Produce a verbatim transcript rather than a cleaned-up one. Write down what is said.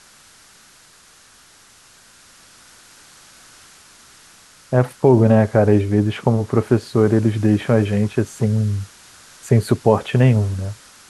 É fogo, né, cara? Às vezes, como professor, eles deixam a gente assim, sem suporte nenhum, né?